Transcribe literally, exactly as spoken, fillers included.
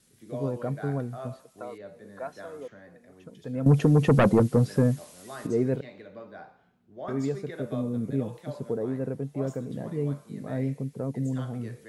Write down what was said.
poco de campo igual, entonces estaba en mi casa y ahí tenía mucho, tenía mucho, mucho patio, entonces, y ahí de repente, yo vivía cerca como de un río, entonces por ahí de repente iba a caminar y ahí había encontrado como unos hongos.